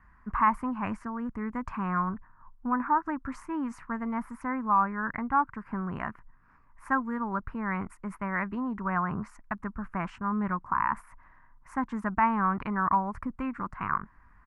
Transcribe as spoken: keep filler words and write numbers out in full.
Passing hastily through the town, one hardly perceives where the necessary lawyer and doctor can live. So little appearance is there of any dwellings of the professional middle class, such as abound in our old cathedral town.